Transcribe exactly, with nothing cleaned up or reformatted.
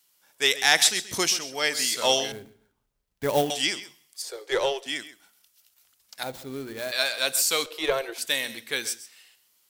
They actually push away the so old, good. the old you, so the old you. Absolutely, that's so key to understand, because